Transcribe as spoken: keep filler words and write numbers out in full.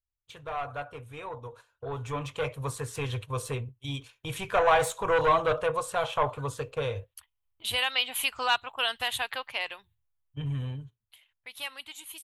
Da, da T V ou, do, ou de onde quer que você seja, que você e, e fica lá scrollando até você achar o que você quer. Geralmente eu fico lá procurando até achar o que eu quero. Uhum. Porque é muito difícil